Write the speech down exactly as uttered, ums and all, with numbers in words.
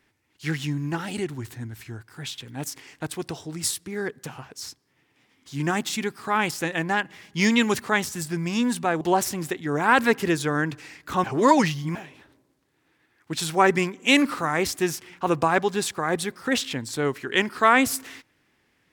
You're united with him if you're a Christian. That's, that's what the Holy Spirit does. He unites you to Christ, and that union with Christ is the means by blessings that your advocate has earned come. Which is why being in Christ is how the Bible describes a Christian. So if you're in Christ,